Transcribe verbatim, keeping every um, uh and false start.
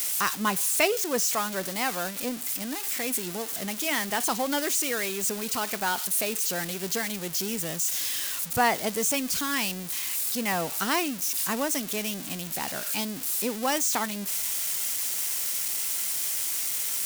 I, my faith was stronger than ever. Isn't, isn't that crazy? Well, and again, that's a whole nother series when we talk about the faith journey, the journey with Jesus. But at the same time, you know, I I wasn't getting any better. And it was starting